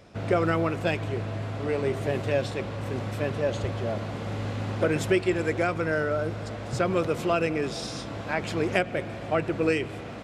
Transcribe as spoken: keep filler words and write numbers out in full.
Governor, I want to thank you. Really fantastic, fantastic job. But in speaking to the governor, uh, some of the flooding is actually epic, hard to believe.